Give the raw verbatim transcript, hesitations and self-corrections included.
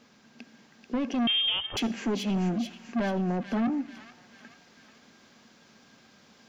We can ship food in Belmopan.